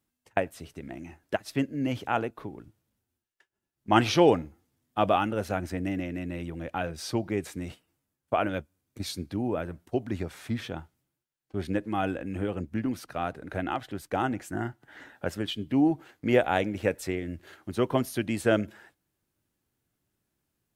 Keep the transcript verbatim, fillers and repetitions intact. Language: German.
teilt sich die Menge. Das finden nicht alle cool. Manche schon, aber andere sagen sie, nee, nee, nee, nee, Junge, also so geht's nicht. Vor allem, wer bist denn du, also ein publiker Fischer? Du hast nicht mal einen höheren Bildungsgrad und keinen Abschluss, gar nichts. Ne? Was willst denn du mir eigentlich erzählen? Und so kommt es zu diesem